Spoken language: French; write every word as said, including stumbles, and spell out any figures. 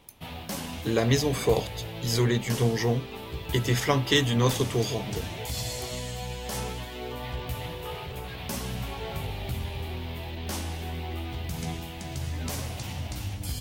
La maison forte, isolée du donjon, était flanquée d'une autre tour ronde.